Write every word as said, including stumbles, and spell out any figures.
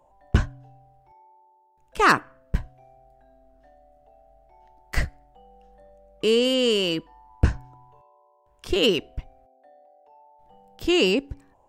cap, k, ape, cape. Cape